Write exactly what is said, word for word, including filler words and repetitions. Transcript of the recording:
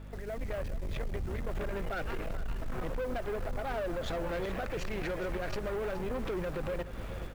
Que la única desatención que tuvimos fue en el empate. Después una pelota parada, el dos a uno. El empate sí, yo creo que hacemos gol al minuto y no te ponen.